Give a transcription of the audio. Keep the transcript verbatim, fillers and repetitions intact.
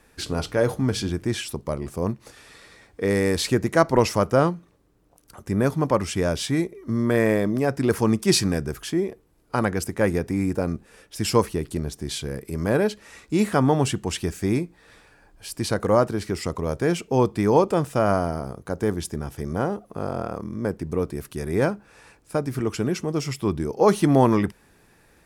Στην ΑΣΚΑ έχουμε συζητήσει στο παρελθόν. Ε, σχετικά πρόσφατα την έχουμε παρουσιάσει με μια τηλεφωνική συνέντευξη, αναγκαστικά γιατί ήταν στη Σόφια εκείνες τις ε, ημέρες. Είχαμε όμως υποσχεθεί στις ακροάτριες και στους ακροατές ότι όταν θα κατέβει στην Αθήνα α, με την πρώτη ευκαιρία θα τη φιλοξενήσουμε εδώ στο στούντιο. Όχι μόνο λοιπόν